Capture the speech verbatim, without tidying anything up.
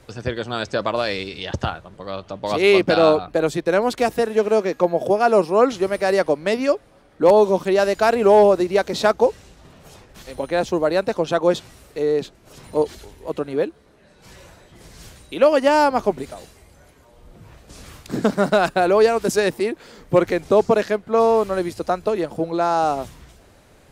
Es decir, que es una bestia parda y, y ya está. Tampoco, tampoco sí, hace falta... pero, pero si tenemos que hacer, yo creo que como juega los roles, yo me quedaría con medio, luego cogería de carry, luego diría que Shaco. En cualquiera de sus variantes, con Shaco es, es o, otro nivel. Y luego ya más complicado. Luego ya no te sé decir, porque en top, por ejemplo, no lo he visto tanto y en jungla